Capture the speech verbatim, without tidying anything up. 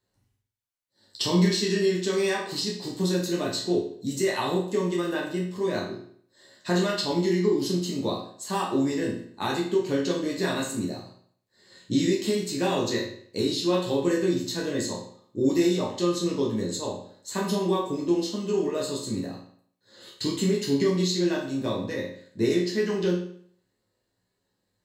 정규 시즌 일정의 약 구십구 퍼센트를 마치고 이제 아홉 경기만 남긴 프로야구. 하지만 정규리그 우승팀과 사, 오 위는 아직도 결정되지 않았습니다. 이 위 케이티가 어제 에이씨와 더블헤더 이 차전에서 오 대 이 역전승을 거두면서 삼성과 공동 선두로 올라섰습니다. 두 팀이 두 경기씩을 남긴 가운데 내일 최종전